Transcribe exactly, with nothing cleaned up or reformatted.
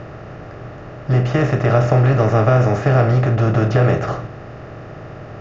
Les pièces étaient rassemblées dans un vase en céramique de de diamètre.